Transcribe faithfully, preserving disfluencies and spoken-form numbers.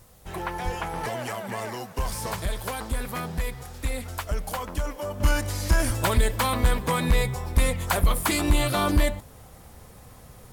Comme y'a mal au Barça. Elle croit qu'elle va becter. Elle croit qu'elle va becter. On est quand même connecté. Elle va finir à m'écouter.